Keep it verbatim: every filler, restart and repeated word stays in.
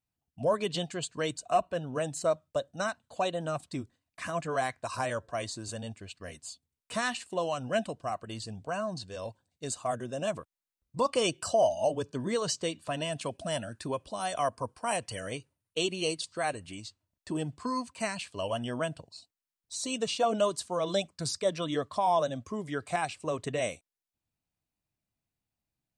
Mortgage interest rates up and rents up, but not quite enough to counteract the higher prices and interest rates. Cash flow on rental properties in Brownsville is harder than ever. Book a call with the Real Estate Financial Planner to apply our proprietary eighty-eight strategies to improve cash flow on your rentals. See the show notes for a link to schedule your call and improve your cash flow today.